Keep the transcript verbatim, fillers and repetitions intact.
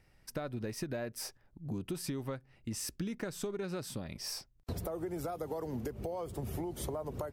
Estado das Cidades, Guto Silva, explica sobre as ações. Está organizado agora um depósito, um fluxo lá no Parque